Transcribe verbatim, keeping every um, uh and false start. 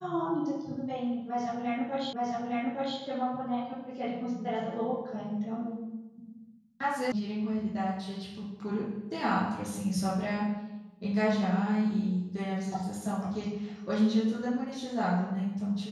Não, tá tudo bem, mas a mulher não pode mas a mulher não pode ter uma boneca, porque ela é considerada louca, então Às vezes agirem com realidade é, tipo, puro teatro, assim, só pra engajar e ganhar visualização, porque hoje em dia tudo é monetizado, né, então